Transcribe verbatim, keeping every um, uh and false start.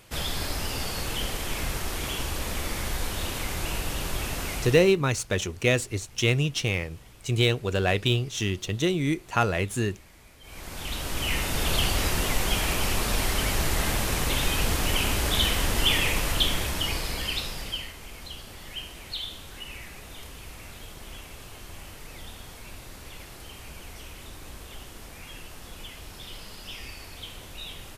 Today, my special guest is Jenny Chan. 今天我的来宾是陈真瑜，她来自